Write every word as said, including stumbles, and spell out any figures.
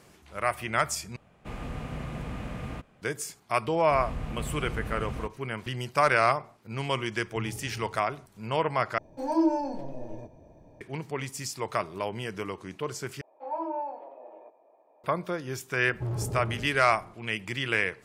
rafinați. A doua măsură pe care o propunem, limitarea numărului de polițiști locali, norma ca un polițist local la o mie de locuitori să fie importantă, este stabilirea unei grile